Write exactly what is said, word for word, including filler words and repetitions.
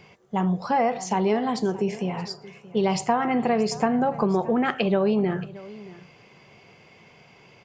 La mujer salió en las noticias y la estaban entrevistando como una heroína.